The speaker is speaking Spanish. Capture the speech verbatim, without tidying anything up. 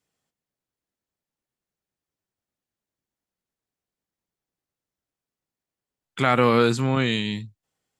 Claro, es muy,